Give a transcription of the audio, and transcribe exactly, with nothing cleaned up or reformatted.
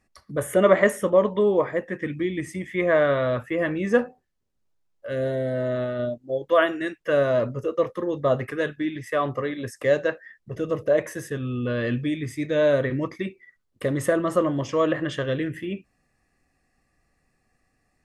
بس انا بحس برضو حته البي ال سي فيها فيها ميزه. آه، موضوع ان انت بتقدر تربط بعد كده البي ال سي عن طريق السكادا. بتقدر تاكسس البي ال سي ده ريموتلي. كمثال مثلا المشروع اللي احنا شغالين فيه